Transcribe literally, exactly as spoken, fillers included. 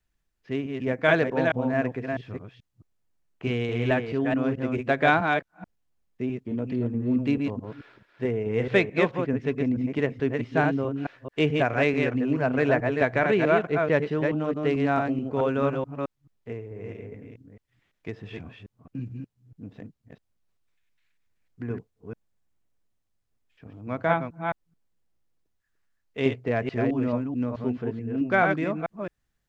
¿sí? Y acá le podemos poner, qué sé yo, que el hache uno este que está acá, ¿sí? Que no tiene ningún tipo de efecto. Fíjense que ni siquiera estoy pisando esta regla, ninguna regla que está acá arriba. Este hache uno tenga un color, eh, qué sé yo, no sé, blue. Yo vengo acá. Este hache uno no sufre ningún cambio.